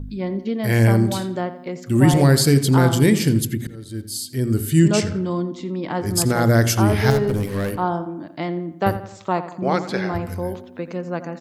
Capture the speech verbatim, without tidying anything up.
Yanjin is and someone that is the reason why I say it's imagination um, is because it's in the future. Not known to me as it's much not as actually others, happening, right? Um, and that's like mostly my fault because, like I